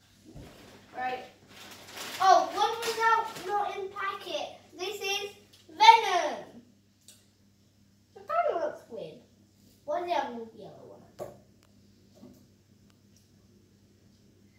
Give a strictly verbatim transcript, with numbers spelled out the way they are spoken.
Right. Oh, one was out, not in packet. This is Venom. It kind of looks weird. What's the other yellow one?